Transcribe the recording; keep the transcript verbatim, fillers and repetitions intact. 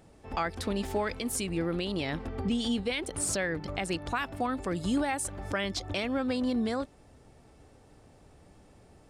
ARC twenty-four in Sibiu, Romania. The event served as a platform for U S, French, and Romanian military